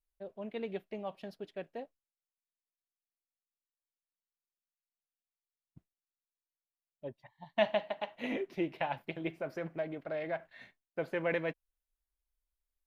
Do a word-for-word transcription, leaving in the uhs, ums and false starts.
उनके लिए gifting options कुछ करते? अच्छा ठीक है, आपके लिए सबसे बड़ा गिफ्ट रहेगा सबसे बड़े बच्चे